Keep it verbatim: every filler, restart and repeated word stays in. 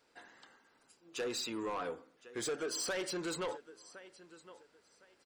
J C Ryle, who said that Satan does not